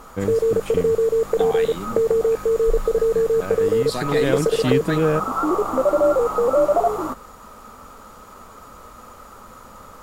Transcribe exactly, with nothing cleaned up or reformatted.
Esse do time. Não, aí não dá. Aí se não ganhar um título é...